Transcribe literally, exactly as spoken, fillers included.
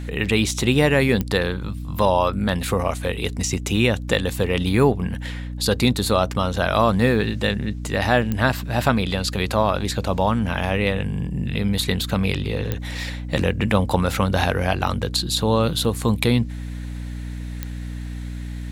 registrerar ju inte vad människor har för etnicitet eller för religion. Så att det är inte så att man säger, ja ah, nu, det, det här, den här, här familjen ska vi ta, vi ska ta barnen här, här är en, en muslimsk familj eller de kommer från det här och det här landet. Så, så funkar ju inte.